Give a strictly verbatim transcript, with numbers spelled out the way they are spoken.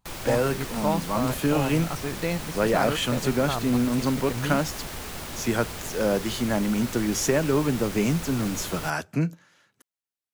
Berg- und Wanderführerin, war ja auch schon zu Gast in unserem Podcast. Sie hat äh, dich in einem Interview sehr lobend erwähnt und uns verraten,